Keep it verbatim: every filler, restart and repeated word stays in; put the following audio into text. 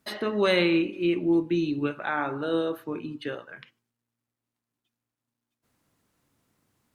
the way it will be with our love for each other.